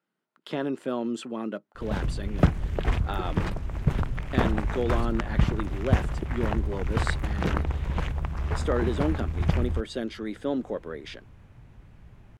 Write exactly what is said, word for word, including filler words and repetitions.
Cannon Films wound up collapsing, um, and Golan actually left Jorn Globus and started his own company, twenty-first Century Film Corporation.